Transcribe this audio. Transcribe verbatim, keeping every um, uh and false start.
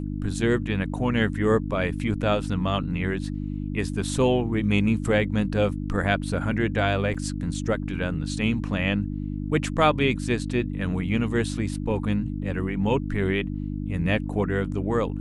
preserved in a corner of Europe by a few thousand mountaineers, is the sole remaining fragment of perhaps a hundred dialects constructed on the same plan, which probably existed and were universally spoken at a remote period in that quarter of the world.